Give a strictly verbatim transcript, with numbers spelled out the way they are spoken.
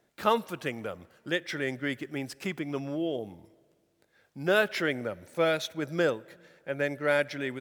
Comforting them, literally in Greek it means keeping them warm. Nurturing them, first with milk and then gradually with